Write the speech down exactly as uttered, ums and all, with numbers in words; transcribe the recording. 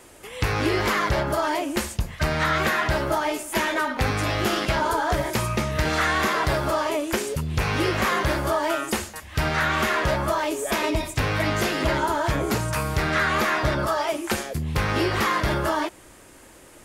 You had a voice, I had a voice, and I want to hear yours. I had a voice, you had a voice, I had a voice, and it's different to yours. I had a voice, you had a voice.